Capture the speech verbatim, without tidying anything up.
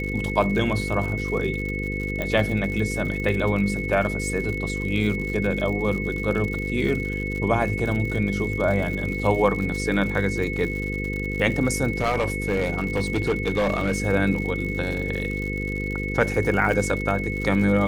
متقدمة الصراحة شوية، يعني شايف إنك لسه محتاج الأول مثلا تعرف أساسيات التصوير وكده الأول وتجرب كتير، وبعد كده ممكن نشوف بقى يعني نطور من نفسنا لحاجة زي كده. يعني أنت مثلا تعرف آه، عن تظبيط الإضاءة مثلا وفتحة العدسة بتاعة الكاميرا